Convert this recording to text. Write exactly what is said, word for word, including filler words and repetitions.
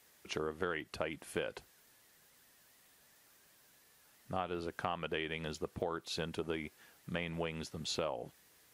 which are a very tight fit. Not as accommodating as the ports into the main wings themselves.